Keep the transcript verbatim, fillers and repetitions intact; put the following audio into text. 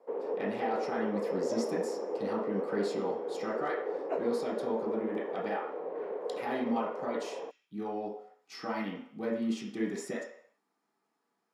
and how training with resistance can help you increase your stroke rate. We also talk a little bit about how you might approach your training, whether you should do the set